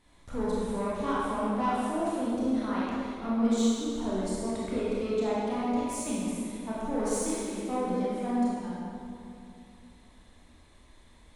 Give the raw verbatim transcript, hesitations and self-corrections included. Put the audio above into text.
Pulled before a platform about four feet in height, on which reposed what appeared to be a gigantic sphinx, her paws stiffly folded in front of her.